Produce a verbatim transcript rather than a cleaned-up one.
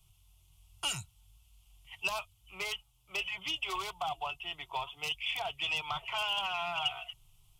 Now, me me the video we ba bonte because me try adwene maka